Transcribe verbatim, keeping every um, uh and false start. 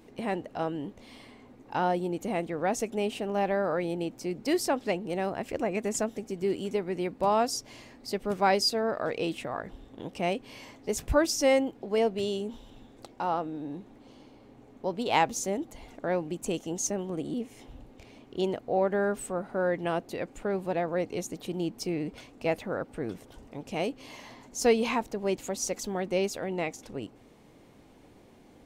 hand um uh you need to hand your resignation letter, or you need to do something. You know, I feel like it is something to do either with your boss, supervisor, or H R. Okay, this person will be um will be absent, or will be taking some leave, in order for her not to approve whatever it is that you need to get her approved. Okay, so you have to wait for six more days, or next week.